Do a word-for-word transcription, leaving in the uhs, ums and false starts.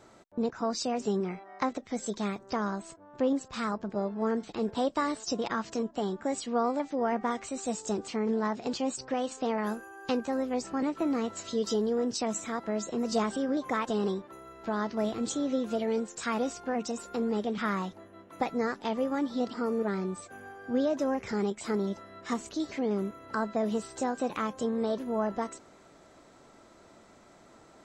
Nicole Scherzinger, of the Pussycat Dolls, brings palpable warmth and pathos to the often thankless role of Warbucks assistant-turned-love interest Grace Farrell, and delivers one of the night's few genuine showstoppers in the jazzy We Got Annie. Broadway and T V veterans Titus Burgess and Megan High. But not everyone hit home runs. We adore Connick's honeyed, husky croon, although his stilted acting made Warbucks